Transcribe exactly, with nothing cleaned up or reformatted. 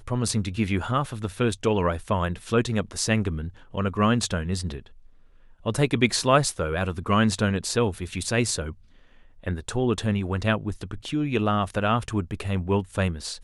promising to give you half of the first dollar I find floating up the Sangamon on a grindstone, isn't it? I'll take a big slice, though, out of the grindstone itself, if you say so." And the tall attorney went out with the peculiar laugh that afterward became world famous.